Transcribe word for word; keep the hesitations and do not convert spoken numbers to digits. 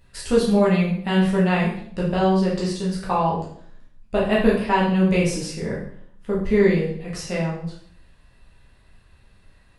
'Twas morning, and for night the bells at distance called, but epoch had no basis here, for period exhaled.